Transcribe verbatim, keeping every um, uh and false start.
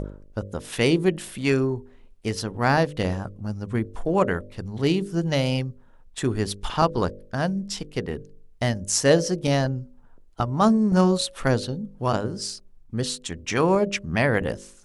but the favored few is arrived at when the reporter can leave the name to his public unticketed and says again, among those present was Mister George Meredith.